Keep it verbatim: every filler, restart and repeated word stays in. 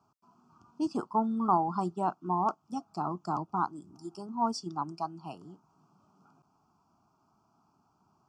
呢條公路係約莫一九九八年已經開始諗緊起